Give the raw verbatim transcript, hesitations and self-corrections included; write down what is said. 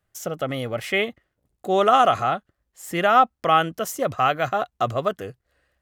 सहस्रतमे वर्षे कोलारः सिराप्रान्तस्य भागः अभवत्।